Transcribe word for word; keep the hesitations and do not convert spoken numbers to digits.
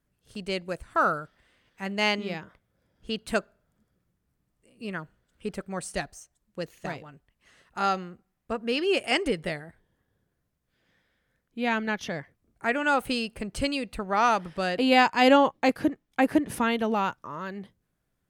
he did with her. And then yeah. he took, you know, he took more steps with that right. one. Um, but maybe it ended there. Yeah, I'm not sure. I don't know if he continued to rob, but yeah, I don't, I couldn't, I couldn't find a lot on